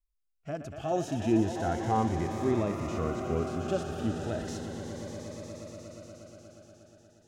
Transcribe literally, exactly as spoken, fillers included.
Head to policy genius dot com to get free life insurance quotes in just a few clicks.